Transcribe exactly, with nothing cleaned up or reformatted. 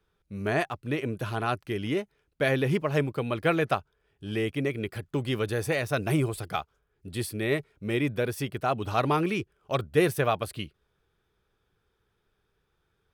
میں اپنے امتحانات کے لیے پہلے ہی پڑھائی مکمل کر لیتا لیکن ایک نکھٹو کی وجہ سے ایسا نہیں ہو سکا جس نے میری درسی کتاب ادھار مانگ لی اور دیر سے واپس کی۔